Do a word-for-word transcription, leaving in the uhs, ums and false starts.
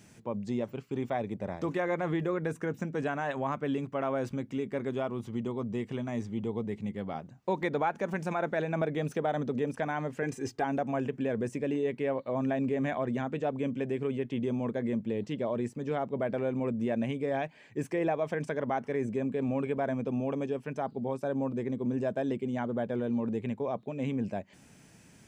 PUBG या फिर free fire की तरह है। तो क्या करना, वीडियो के डिस्क्रिप्शन पे जाना है, वहाँ पे लिंक पड़ा हुआ है, उसमें क्लिक करके जो यार उस वीडियो को देख लेना इस वीडियो को देखने के बाद। ओके, तो बात कर फ्रेंड्स हमारे पहले नंबर गेम्स के बारे में। तो गेम्स का नाम है friends stand up multiplayer. Basically एक ऑनलाइन गेम है और यहाँ पे जो आप गेम प्ले देख रहे हो ये टीडीएम मोड का गेम प्ले है, ठीक है। और इसमें जो है आपको बैटल रॉयल मोड दिया नहीं गया है। इसके अलावा फ्रेंड्स अगर बात करें इस गेम के मोड के बारे में, तो मोड में जो है फ्रेंड्स आपको बहुत सारे मोड देखने को मिल जाता है, लेकिन यहाँ पे बैटल रॉयल मोड देखने को आपको नहीं मिलता है।